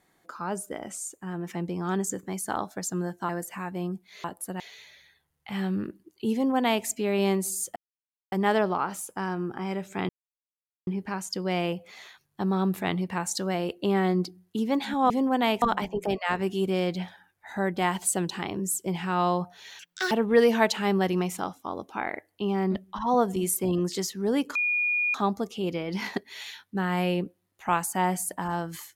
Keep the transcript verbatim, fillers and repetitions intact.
caused this, um, if I'm being honest with myself, or some of the thoughts I was having, thoughts that I, um, even when I experienced another loss, um, I had a friend who passed away, a mom friend who passed away. And even how, even when I, I think I navigated her death sometimes, and how I had a really hard time letting myself fall apart. And all of these things just really complicated my process of